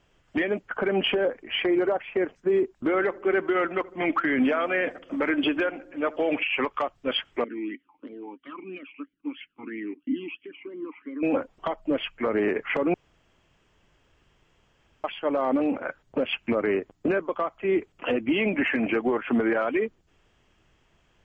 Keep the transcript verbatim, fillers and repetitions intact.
Benim fikrimçe şeýlerak şertli bölüklere bölmek mümkün. Yani birinciden ne komşuluk katnaşıkları, darnaşlık katnaşıkları, istisyonlukların katnaşıkları, şonun aşalanın katnaşıkları. Ne bakati din düşünce görüşümüz yani.